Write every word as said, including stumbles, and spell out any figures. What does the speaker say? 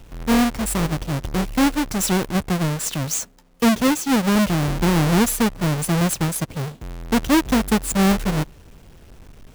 Vodka Cake, your favorite dessert with the roasters. In case you're wondering, there are no silkworms in this recipe. The cake gets its name from a